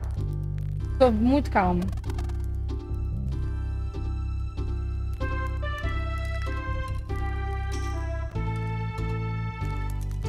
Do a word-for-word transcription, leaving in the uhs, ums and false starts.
Tô muito calma.